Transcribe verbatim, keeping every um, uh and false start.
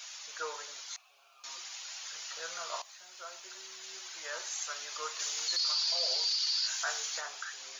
going to internal options, I believe, yes, and you go to music on hold, and you can create